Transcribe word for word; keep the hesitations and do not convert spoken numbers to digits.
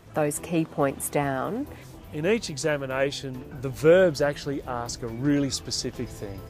those key points down. In each examination, the verbs actually ask a really specific thing.